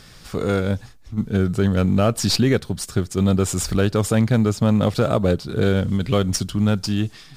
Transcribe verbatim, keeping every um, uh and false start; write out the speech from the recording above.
äh, äh, sagen wir, Nazi-Schlägertrupps trifft, sondern dass es vielleicht auch sein kann, dass man auf der Arbeit äh, mit Leuten zu tun hat, die